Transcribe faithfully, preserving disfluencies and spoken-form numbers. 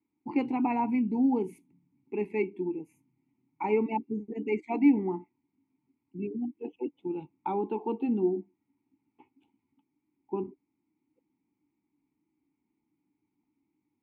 porque eu trabalhava em duas prefeituras. Aí eu me aposentei só de uma, de uma prefeitura. A outra eu continuo. Con-